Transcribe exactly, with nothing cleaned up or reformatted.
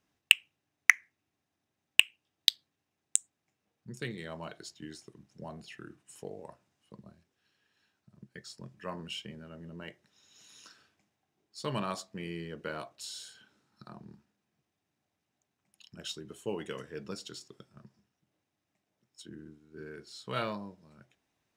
I'm thinking I might just use the one through four for my um, excellent drum machine that I'm going to make. Someone asked me about, um, actually before we go ahead, let's just um, do this. Well, like